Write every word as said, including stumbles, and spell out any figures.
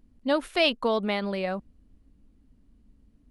No fake, Old Man Leo.